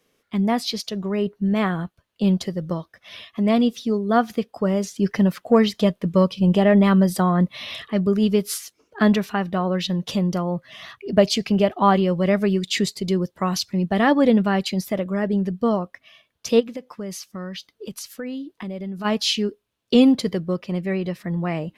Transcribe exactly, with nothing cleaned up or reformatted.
And that's just a great map into the book. And then if you love the quiz, you can of course get the book. You can get it on Amazon. I believe it's under five dollars on Kindle, but you can get audio, whatever you choose to do with Prosper Me. But I would invite you, instead of grabbing the book, take the quiz first. It's free and it invites you into the book in a very different way.